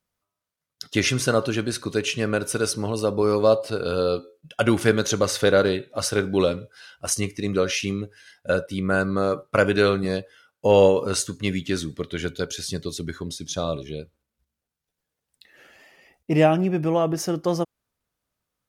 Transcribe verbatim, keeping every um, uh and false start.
těším se na to, že by skutečně Mercedes mohl zabojovat a doufejme třeba s Ferrari a s Red Bullem a s některým dalším týmem pravidelně o stupně vítězů, protože to je přesně to, co bychom si přáli, že? Ideální by bylo, aby se do toho